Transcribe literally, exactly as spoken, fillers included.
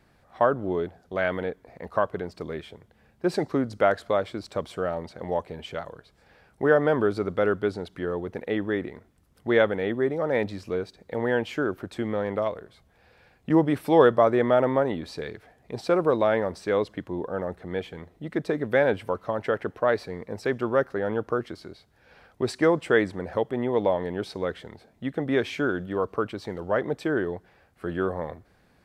hardwood, laminate, and carpet installation. This includes backsplashes, tub surrounds, and walk-in showers. We are members of the Better Business Bureau with an A rating. We have an A rating on Angie's List, and we are insured for two million dollars. You will be floored by the amount of money you save. Instead of relying on salespeople who earn on commission, you could take advantage of our contractor pricing and save directly on your purchases. With skilled tradesmen helping you along in your selections, you can be assured you are purchasing the right material for your home.